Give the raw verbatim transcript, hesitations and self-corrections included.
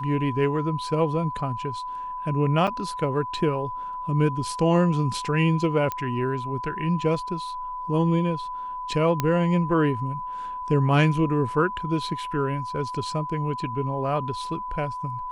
beauty they were themselves unconscious and would not discover till, amid the storms and strains of after years, with their injustice, loneliness, childbearing, and bereavement, their minds would revert to this experience as to something which had been allowed to slip past them,